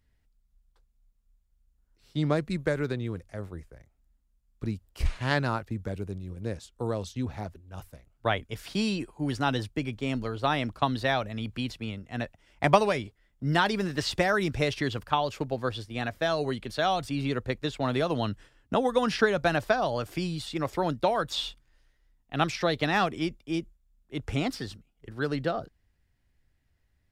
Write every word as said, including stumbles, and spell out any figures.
He might be better than you in everything, but he cannot be better than you in this, or else you have nothing. Right. If he, who is not as big a gambler as I am, comes out and he beats me, in, and and by the way, not even the disparity in past years of college football versus the N F L, where you could say, oh, it's easier to pick this one or the other one. No, we're going straight up N F L. If he's, you know, throwing darts and I'm striking out, it it it pantses me. It really does.